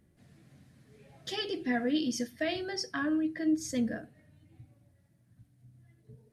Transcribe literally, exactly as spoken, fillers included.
Katy Perry is a famous American singer.